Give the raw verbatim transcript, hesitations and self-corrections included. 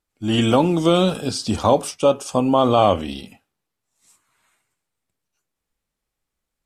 Lilongwe ist die Hauptstadt von Malawi.